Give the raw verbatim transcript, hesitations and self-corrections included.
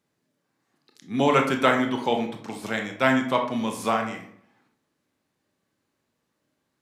Моля те, дай ни духовното прозрение, дай ни това помазание.